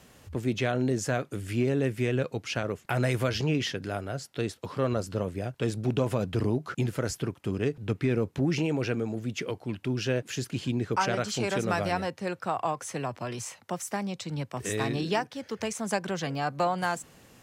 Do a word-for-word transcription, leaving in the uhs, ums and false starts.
odpowiedzialny za wiele, wiele obszarów, a najważniejsze dla nas to jest ochrona zdrowia, to jest budowa dróg, infrastruktury. Dopiero później możemy mówić o kulturze, wszystkich innych obszarach Ale dzisiaj funkcjonowania. Rozmawiamy tylko o Xylopolis. Powstanie czy nie powstanie? Jakie tutaj są zagrożenia? Bo nas